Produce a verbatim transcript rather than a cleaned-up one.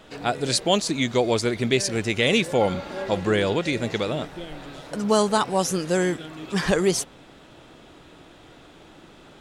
Uh, the response that you got was that it can basically take any form of Braille. What do you think about that? Well, that wasn't the response.